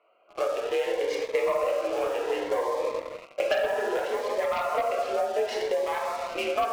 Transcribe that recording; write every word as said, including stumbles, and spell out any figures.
proteger el sistema operativo del dispositivo. Esta configuración se llama protección del sistema Linux.